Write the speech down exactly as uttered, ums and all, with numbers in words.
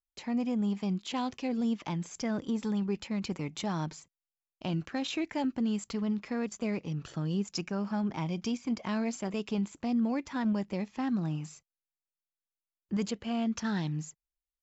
maternity leave and childcare leave and still easily return to their jobs, and pressure companies to encourage their employees to go home at a decent hour so they can spend more time with their families. The Japan Times.